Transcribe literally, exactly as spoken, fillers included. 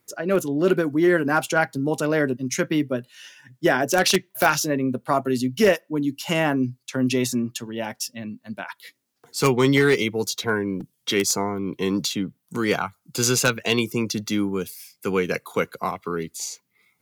I know it's a little bit weird and abstract and multi-layered and trippy, but yeah, it's actually fascinating the properties you get when you can turn JSON to React and, and back. So when you're able to turn JSON into React, does this have anything to do with the way that Quick operates?